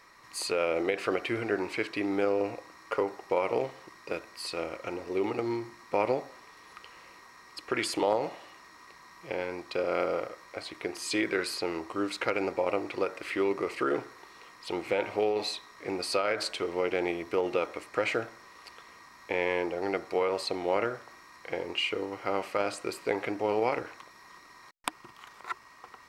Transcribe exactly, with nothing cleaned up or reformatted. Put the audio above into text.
It's uh, made from a two hundred fifty milliliter Coke bottle. That's uh, an aluminum bottle. It's pretty small, and uh, as you can see, there's some grooves cut in the bottom to let the fuel go through, some vent holes in the sides to avoid any buildup of pressure, and I'm going to boil some water and show how fast this thing can boil water.